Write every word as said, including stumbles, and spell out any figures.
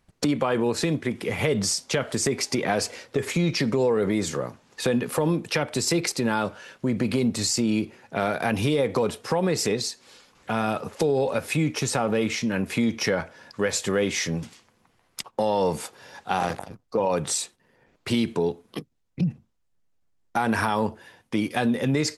The Bible simply heads chapter sixty as the future glory of Israel. So from chapter sixty now, we begin to see uh, and hear God's promises uh, for a future salvation and future restoration of uh, God's people, and how the and, and this